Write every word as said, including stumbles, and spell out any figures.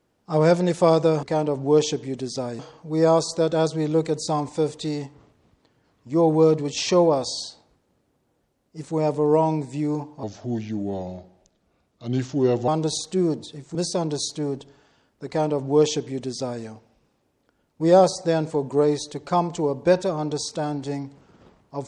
Our Heavenly Father, what kind of worship you desire. We ask that as we look at Psalm fifty, your word would show us if we have a wrong view of who you are. And if we have understood, if misunderstood the kind of worship you desire. We ask then for grace to come to a better understanding of